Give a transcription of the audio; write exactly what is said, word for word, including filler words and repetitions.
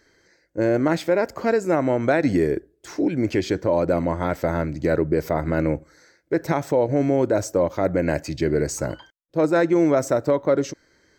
مشورت کار زمانبریه، طول میکشه تا آدم ها حرف همدیگر رو بفهمن و به تفاهم و دست آخر به نتیجه برسن. تازه اگه اون وسط ها کارشون